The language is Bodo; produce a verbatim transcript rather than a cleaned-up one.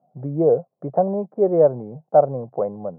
बियो बिथांनि केरियारनि टार्निं पइन्टमोन।